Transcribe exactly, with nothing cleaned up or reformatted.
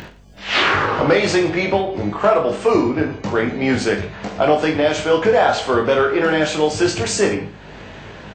Amazing people, incredible food, and great music. I don't think Nashville could ask for a better international sister city.